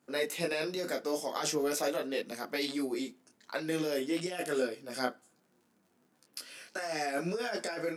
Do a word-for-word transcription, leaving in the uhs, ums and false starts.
ใน tenant เดียวกับตัวของ azure website ดอท เน็ต นะครับไปอยู่อีกอันนึงเลยแยกๆกันเลยนะครับแต่เมื่อกลายเป็น